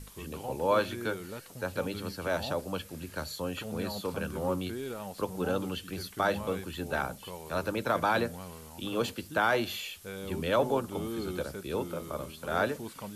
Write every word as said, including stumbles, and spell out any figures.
ginecológica. Certamente você vai achar algumas publicações com esse sobrenome, procurando nos principais bancos de dados. Ela também trabalha em hospitais de Melbourne como fisioterapeuta lá na Austrália